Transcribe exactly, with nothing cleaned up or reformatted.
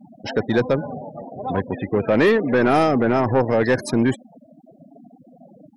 eskatiletan, bai, kotiko eta ni, bena, bena hor gertzen duz.